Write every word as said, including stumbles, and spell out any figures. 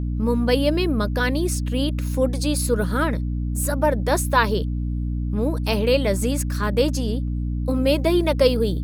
मुंबईअ में मक़ानी street food जी सुरहाणि ज़बर्दस्त आहे। मूं अहिड़े लज़ीज़ खाधे जी उमेद ई न कई हुई।